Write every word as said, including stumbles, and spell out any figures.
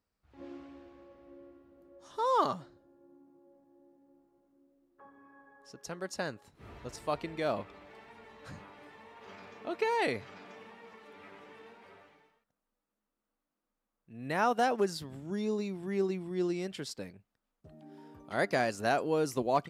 Huh. September tenth. Let's fucking go. Okay. Now that was really, really, really interesting. All right, guys, that was The Walking